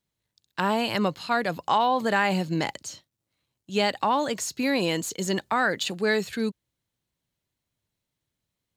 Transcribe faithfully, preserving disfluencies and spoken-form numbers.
I am a part of all that I have met. Yet all experience is an arch wherethrough